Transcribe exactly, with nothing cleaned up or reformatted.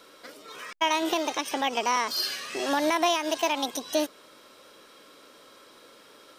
ఎంత కష్టపడ్డా మొన్న పోయి అందుకే నీకు